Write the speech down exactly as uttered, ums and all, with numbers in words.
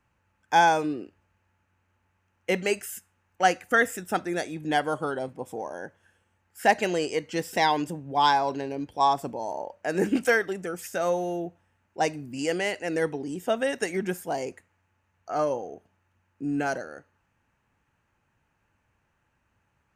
Um, it makes, like, first, it's something that you've never heard of before. Secondly, it just sounds wild and implausible. And then thirdly, they're so, like, vehement in their belief of it that you're just like, oh, nutter.